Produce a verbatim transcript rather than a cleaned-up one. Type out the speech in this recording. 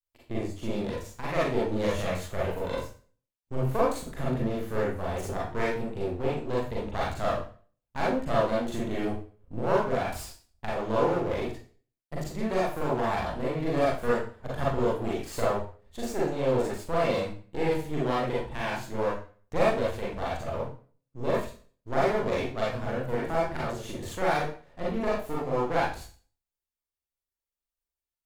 is genius. I gotta give Neoshanks credit for this. When folks would come to me for advice about breaking a weightlifting plateau, I would tell them to do more reps at a lower weight, and to do that for a while, maybe do that for a couple of weeks. So, just as Neo was explaining, if you want to get past your deadlifting plateau, lift lighter weight, like one hundred thirty-five pounds as she described, and do that for more reps.